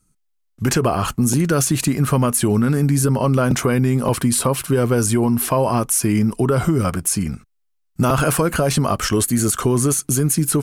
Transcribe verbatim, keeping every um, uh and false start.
Bitte beachten Sie, dass sich die Informationen in diesem Online-Training auf die Softwareversion V A zehn oder höher beziehen. Nach erfolgreichem Abschluss dieses Kurses sind Sie zu